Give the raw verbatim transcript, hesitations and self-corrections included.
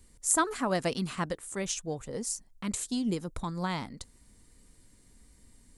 Some, however, inhabit fresh waters, and few live upon land.